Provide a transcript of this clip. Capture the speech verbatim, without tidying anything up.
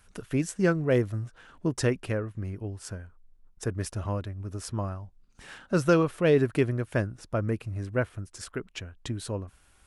that feeds the young ravens will take care of me also," said Mister Harding with a smile, as though afraid of giving offence by making his reference to Scripture too solemn.